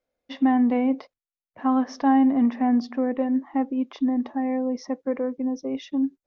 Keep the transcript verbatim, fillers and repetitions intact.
Mandate, Palestine and Transjordan have each an entirely separate organization.